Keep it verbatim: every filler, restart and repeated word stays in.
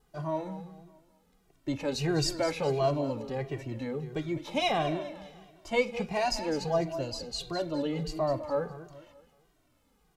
home, because you're a special level of dick if you do. But you can take capacitors like this and spread the leads far apart.